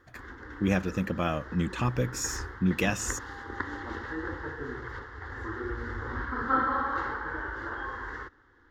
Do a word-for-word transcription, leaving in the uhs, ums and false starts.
We have to think about new topics, new guests.